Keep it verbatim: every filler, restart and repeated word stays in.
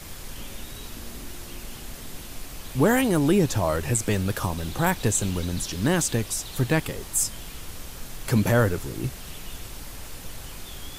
Wearing a leotard has been the common practice in women's gymnastics for decades. Comparatively,